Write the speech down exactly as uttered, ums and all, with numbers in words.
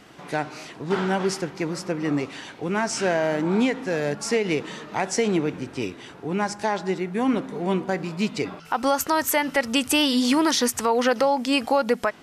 На выставке выставлены. У нас нет цели оценивать детей. У нас каждый ребенок, он победитель. Областной центр детей и юношества уже долгие годы